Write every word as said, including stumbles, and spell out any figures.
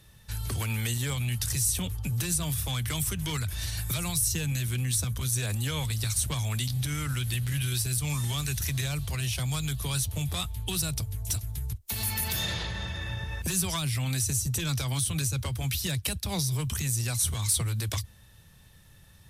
pour une meilleure nutrition des enfants. Et puis en football, Valenciennes est venue s'imposer à Niort hier soir en Ligue deux. Le début de saison, loin d'être idéal pour les Charmois, ne correspond pas aux attentes. Les orages ont nécessité l'intervention des sapeurs-pompiers à quatorze reprises hier soir sur le département.